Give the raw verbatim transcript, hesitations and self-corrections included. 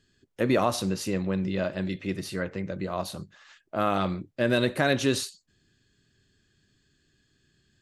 it'd be awesome to see him win the uh, M V P this year. I think that'd be awesome. Um, and then it kind of just,